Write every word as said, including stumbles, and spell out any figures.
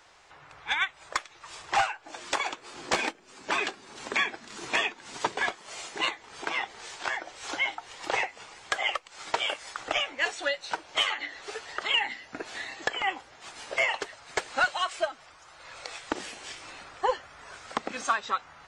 Switch. Oh, awesome. Good side shot.